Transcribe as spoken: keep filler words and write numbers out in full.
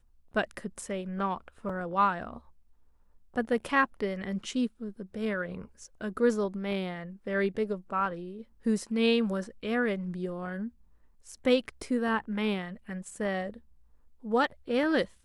but could say naught for a while. But the captain and chief of the Barings, a grizzled man, very big of body, whose name was Arinbjorn, spake to that man and said, What aileth